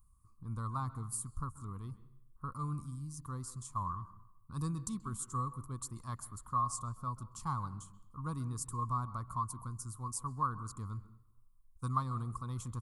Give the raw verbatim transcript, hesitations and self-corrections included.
in their lack of superfluity, her own ease, grace, and charm, and in the deeper stroke with which the X was crossed, I felt a challenge, a readiness to abide by consequences once her word was given. Then my own inclination to